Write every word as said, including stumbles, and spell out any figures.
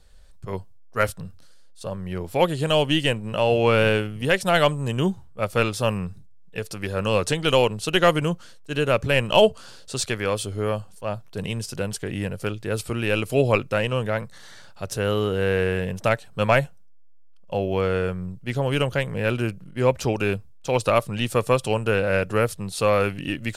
på draften, som jo foregik hen over weekenden, og øh, vi har ikke snakket om den endnu, i hvert fald sådan, efter vi har nået at tænke lidt over den, så det gør vi nu, det er det, der er planen, og så skal vi også høre fra den eneste dansker i N F L, det er selvfølgelig Alle Froholt, der endnu en gang har taget øh, en snak med mig, og øh, vi kommer vidt omkring med alt det, vi optog det torsdag aften lige før første runde af draften, så vi, vi